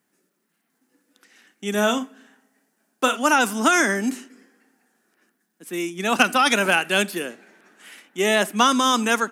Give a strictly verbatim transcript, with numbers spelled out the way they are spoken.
You know? But what I've learned, see, you know what I'm talking about, don't you? Yes, my mom never